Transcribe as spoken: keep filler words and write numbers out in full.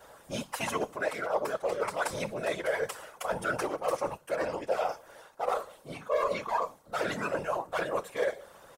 이 t제곱분의 일을 하고 나서 얼마 이분의 일을 완전 제곱을 받아서 늑변의 놈이다. 아마 이거 이거 날리면은요. 날리면 어떻게